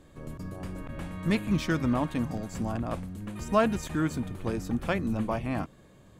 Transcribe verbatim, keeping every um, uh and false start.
Making sure the mounting holes line up, slide the screws into place and tighten them by hand.